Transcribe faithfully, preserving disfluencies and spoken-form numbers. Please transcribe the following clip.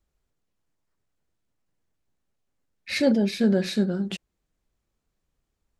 是的，是的，是的，